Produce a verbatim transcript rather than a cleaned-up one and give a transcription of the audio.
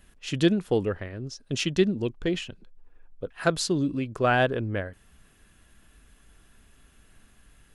She didn't fold her hands, and she didn't look patient, but absolutely glad and merry.